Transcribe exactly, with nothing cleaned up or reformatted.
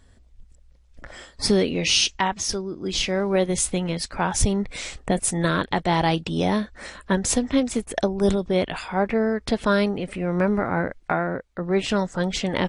so that you're sh absolutely sure where this thing is crossing. That's not a bad idea. Um, sometimes it's a little bit harder to find. If you remember our, our original function